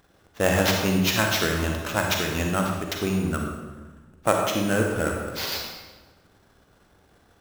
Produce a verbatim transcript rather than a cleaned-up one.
There has been chattering and clattering enough between them, but to no purpose.